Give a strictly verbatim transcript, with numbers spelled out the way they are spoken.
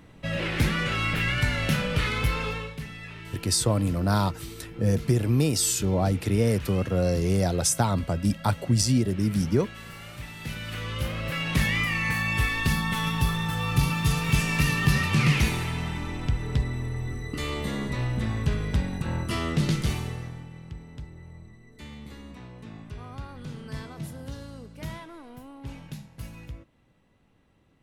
Perché Sony non ha eh, permesso ai creator e alla stampa di acquisire dei video.